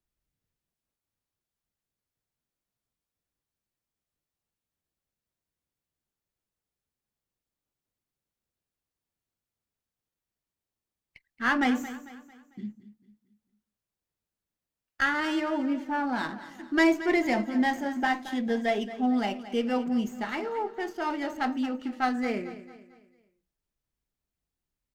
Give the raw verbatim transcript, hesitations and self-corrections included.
Ah, mas. Ah, eu ouvi falar. Mas, por exemplo, nessas batidas aí com o leque, teve algum ensaio ou o pessoal já sabia o que fazer?